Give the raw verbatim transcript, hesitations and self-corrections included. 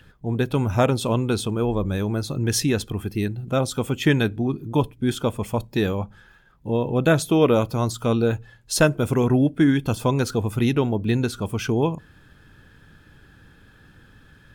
om dette om Herrens ande som er over meg, om en sånn Messias-profetien, der han skal forkynne et bo, godt budskap for fattige, og, og, og der står det at han skal sendt meg for å rope ut at fangen skal få fridom og blinde skal få se.